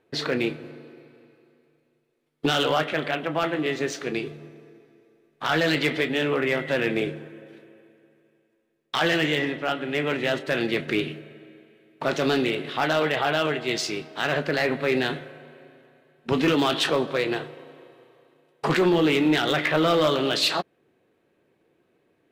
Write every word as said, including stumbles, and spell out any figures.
చేసుకొని నాలుగు వాక్యాలు కంఠపాఠం చేసేసుకొని వాళ్ళైనా చెప్పేది నేను కూడా చెప్తానని, వాళ్ళైనా చేసేది ప్రార్థన నేను కూడా చేస్తానని చెప్పి కొంతమంది హడావుడి హడావుడి చేసి అర్హత లేకపోయినా, బుద్ధులు మార్చుకోకపోయినా, కుటుంబంలో ఎన్ని అల్లకల్లోలున్న